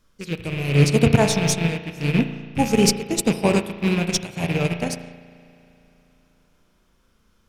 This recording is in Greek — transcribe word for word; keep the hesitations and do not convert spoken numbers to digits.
Τις λεπτομέρειες για το πράσινο σημείο του Δήμου που βρίσκεται στο χώρο του Τμήματος Καθαριότητας